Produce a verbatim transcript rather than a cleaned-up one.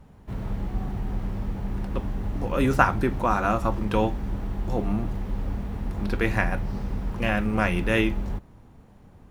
ผมอายุสามสิบกว่าแล้วครับคุณโจ๊กผมผมจะไปหางานใหม่ได้